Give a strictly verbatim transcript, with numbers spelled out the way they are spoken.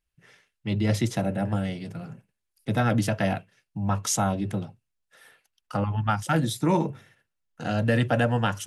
Mediasi secara damai gitu loh. Kita nggak bisa kayak memaksa gitu loh. Kalau memaksa justru eh, daripada memaksa